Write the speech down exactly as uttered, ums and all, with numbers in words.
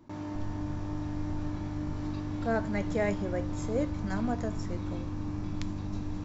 как натягивать цепь на мотоцикл.